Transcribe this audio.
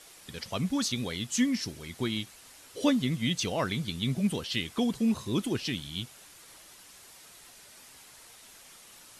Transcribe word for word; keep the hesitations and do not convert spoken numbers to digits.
的传播行为均属违规，欢迎与九二零影音工作室沟通合作事宜。